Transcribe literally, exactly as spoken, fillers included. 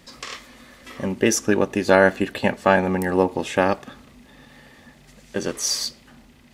And basically what these are, if you can't find them in your local shop, is it's